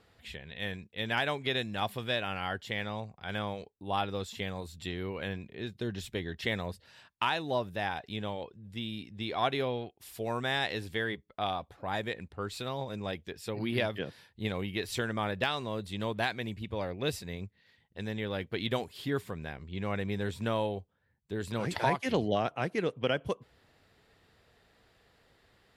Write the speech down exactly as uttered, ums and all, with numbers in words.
And and I don't get enough of it on our channel. I know a lot of those channels do, and they're just bigger channels. I love that. You know, the the audio format is very uh, private and personal, and like that. So we have, yeah. you know, you get a certain amount of downloads. You know, that many people are listening, and then you're like, but you don't hear from them. You know what I mean? There's no, there's no. I, I get a lot. I get, a, but I put.